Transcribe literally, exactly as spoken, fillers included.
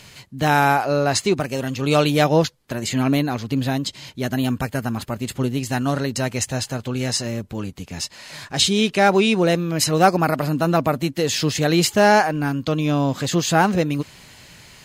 de l'estiu, perquè durant juliol i agost, tradicionalment, els últims anys, ja teníem pactat amb els partits polítics de no realitzar aquestes tertúlies eh, polítiques. Així que avui volem saludar com a representant del Partit Socialista en Antonio Jesús Sanz. Benvingut.